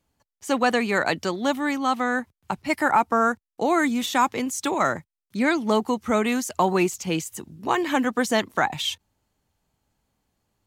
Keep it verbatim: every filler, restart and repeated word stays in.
So whether you're a delivery lover, a picker-upper, or you shop in-store, your local produce always tastes one hundred percent fresh.